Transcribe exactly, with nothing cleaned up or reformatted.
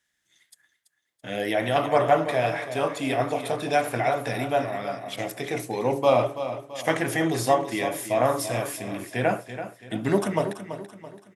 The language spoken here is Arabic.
آآ يعني أكبر بنك احتياطي عنده احتياطي دهب في العالم تقريبًا على عشان أفتكر في أوروبا مش فاكر فين بالضبط، يا في فرنسا يا في إنجلترا، البنوك المركزية.